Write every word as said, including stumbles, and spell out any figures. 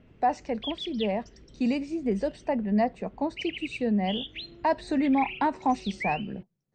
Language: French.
parce qu'elle considère qu'il existe des obstacles de nature constitutionnelle absolument infranchissables.